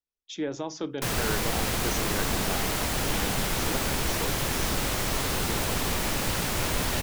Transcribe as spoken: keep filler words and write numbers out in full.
She has also been heard on This American Life and Celebrity Stories.